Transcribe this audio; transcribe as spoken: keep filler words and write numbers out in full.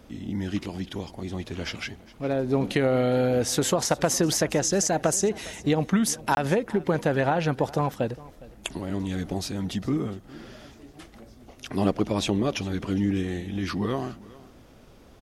Ils méritent leur victoire, quoi. Ils ont été la chercher. Voilà, donc euh, ce soir ça passait ou ça cassait, ça a passé, et en plus avec le point avérage important, Fred. Ouais, on y avait pensé un petit peu. Dans la préparation de match, on avait prévenu les, les joueurs.